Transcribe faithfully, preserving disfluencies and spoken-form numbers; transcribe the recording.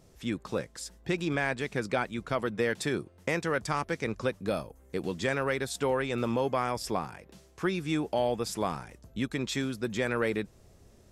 Few clicks. Piggy Magic has got you covered there too. Enter a topic and click go. It will generate a story in the mobile slide. Preview all the slides. You can choose the generated